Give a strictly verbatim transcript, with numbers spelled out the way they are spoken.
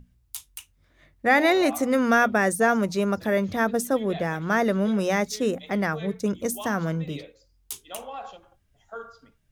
Ranar Litinin ma ba za mu je makaranta ba saboda malaminmu ya ce ana hutun Easter Monday.